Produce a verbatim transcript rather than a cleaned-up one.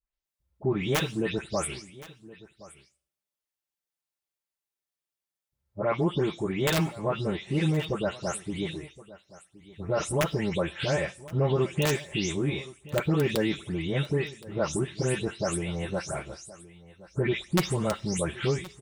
Курьер для госпожи. Работаю курьером в одной фирме по доставке еды. Зарплата небольшая, но выручают чаевые, которые дают клиенты за быстрое доставление заказа. Коллектив у нас небольшой,